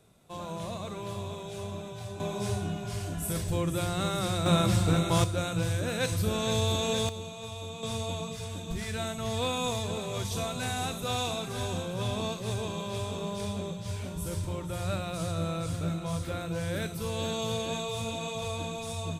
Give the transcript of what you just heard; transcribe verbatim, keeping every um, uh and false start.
سپردم به مادر تو پیرن و شال عذارو، سپردم به مادر تو